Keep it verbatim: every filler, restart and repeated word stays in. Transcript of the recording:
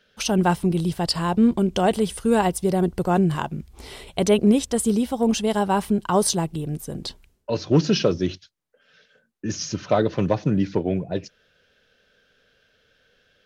schon Waffen geliefert haben und deutlich früher, als wir damit begonnen haben. Er denkt nicht, dass die Lieferung schwerer Waffen ausschlaggebend sind. Aus russischer Sicht ist diese Frage von Waffenlieferung als